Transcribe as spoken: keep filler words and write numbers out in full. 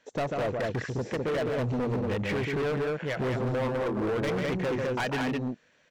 stuff like that, specifically I think the adventure here was more rewarding because I didn't